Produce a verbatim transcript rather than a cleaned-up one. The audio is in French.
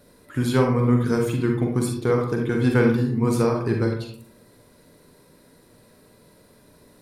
Plusieurs monographies de compositeurs tels que Vivaldi, Mozart et Bach.